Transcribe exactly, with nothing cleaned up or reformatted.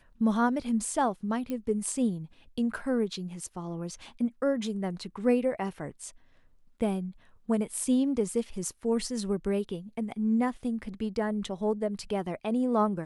Muhammad himself might have been seen encouraging his followers and urging them to greater efforts. Then, when it seemed as if his forces were breaking and that nothing could be done to hold them together any longer,